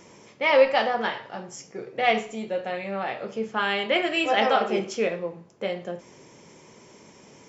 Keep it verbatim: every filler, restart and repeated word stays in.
then I wake up then I'm like I'm screwed then I see the timing like okay fine then the thing is I thought can chill at home ten thirty